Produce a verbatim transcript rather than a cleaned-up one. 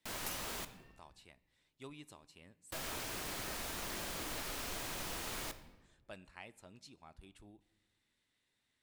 道歉。由于早前三本台曾计划推出